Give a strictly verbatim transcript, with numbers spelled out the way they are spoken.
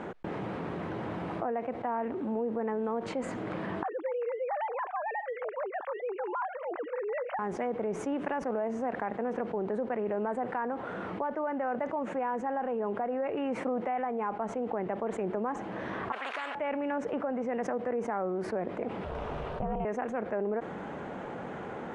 Hola, ¿qué tal? Muy buenas noches. De tres cifras, solo debes acercarte a nuestro punto de Supergiros más cercano o a tu vendedor de confianza en la región Caribe y disfruta de la ñapa cincuenta por ciento más. Aplican términos y condiciones autorizados. Suerte. Bienvenidos al sorteo número